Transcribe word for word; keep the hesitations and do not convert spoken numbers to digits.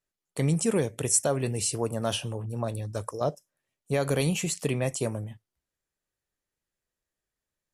Комментируя представленный сегодня нашему вниманию доклад, я ограничусь тремя темами.